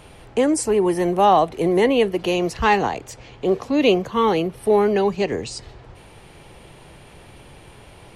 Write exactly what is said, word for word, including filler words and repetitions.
Ensley was involved in many of the game's highlights, including calling four no-hitters.